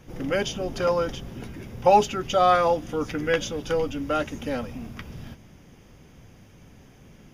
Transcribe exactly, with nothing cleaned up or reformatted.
conventional tillage, poster child for conventional tillage in Baca County.